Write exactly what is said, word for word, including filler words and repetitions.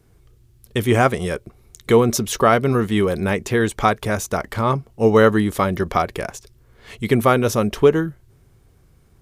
If you haven't yet, go and subscribe and review at night terrors podcast dot com or wherever you find your podcast. You can find us on Twitter,